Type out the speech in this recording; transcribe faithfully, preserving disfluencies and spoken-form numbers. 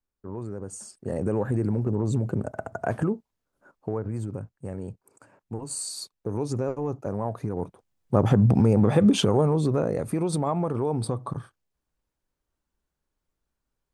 الرز ده بس، يعني ده الوحيد اللي ممكن الرز ممكن اكله، هو الريزو ده يعني. بص الرز ده دوت انواعه كتيره برضه. ما بحب ما ما بحبش انواع الرز ده، يعني في رز معمر اللي هو مسكر.